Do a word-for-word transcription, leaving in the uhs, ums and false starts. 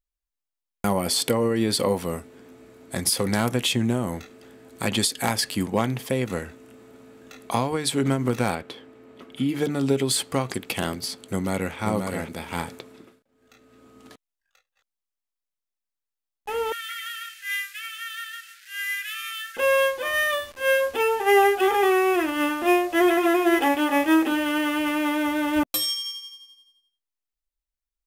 Now our story is over, and so now that you know, I just ask you one favor. Always remember that even a little sprocket counts, no matter how no grand the hat.